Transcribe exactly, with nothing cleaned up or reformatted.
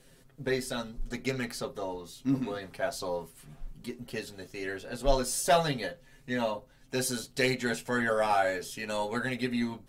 based on the gimmicks of those, mm-hmm. of William Castle, of getting kids in the theaters, as well as selling it. You know, this is dangerous for your eyes. You know, we're going to give you